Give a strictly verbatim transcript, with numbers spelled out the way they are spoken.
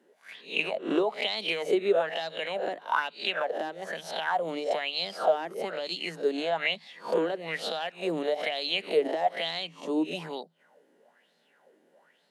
ठीक है, लोग चाहे जैसे भी बर्ताव करें पर आपके बर्ताव में संस्कार होने चाहिए। स्वार्थ से भरी इस दुनिया में थोड़ा निस्वार्थ भी होना चाहिए। किरदार चाहे जो भी हो।